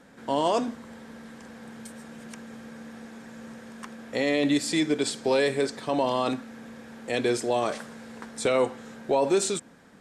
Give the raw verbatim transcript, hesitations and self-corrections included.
on, and you see the display has come on and is live. So while this is